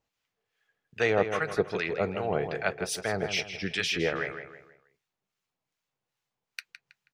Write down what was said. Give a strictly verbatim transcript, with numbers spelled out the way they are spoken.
They are principally annoyed at the Spanish judiciary.